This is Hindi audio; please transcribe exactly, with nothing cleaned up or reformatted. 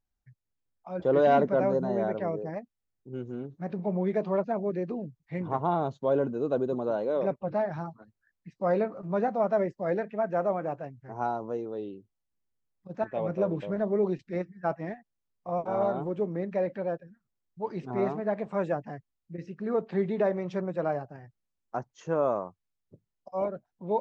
और चलो तुझे यार नहीं कर पता उस देना मूवी में यार क्या मुझे। होता है? हम्म हम्म। मैं तुमको मूवी का थोड़ा सा वो दे दूं, हिंट। हाँ हाँ, स्पॉइलर दे दो तभी तो मजा आएगा। मतलब पता है, हाँ। स्पॉइलर मजा तो आता है भाई, स्पॉइलर के बाद ज्यादा मजा आता है इनफैक्ट। हाँ वही वही। पता है बताओ बताओ मतलब उसमें बताओ। ना वो लोग स्पेस में जाते हैं, और हाँ वो जो मेन कैरेक्टर रहता है ना, वो स्पेस हाँ। में जाके फंस जाता है। बेसिकली वो थ्री डी डायमेंशन में चला जाता है। अच्छा। और वो